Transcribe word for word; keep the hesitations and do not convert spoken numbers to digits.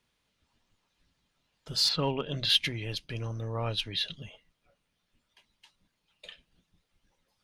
The solar industry has been on the rise recently.